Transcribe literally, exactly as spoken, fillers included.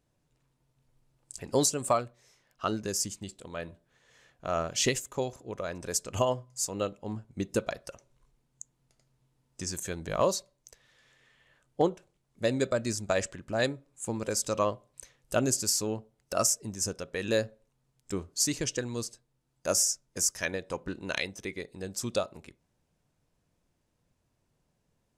In unserem Fall handelt es sich nicht um einen äh, Chefkoch oder ein Restaurant, sondern um Mitarbeiter. Diese führen wir aus. Und wenn wir bei diesem Beispiel bleiben vom Restaurant, dann ist es so, dass in dieser Tabelle du sicherstellen musst, dass es keine doppelten Einträge in den Zutaten gibt.